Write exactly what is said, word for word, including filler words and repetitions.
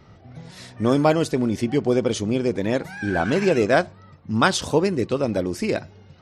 No en vano este municipio puede presumir de tener la media de edad más joven de toda Andalucía.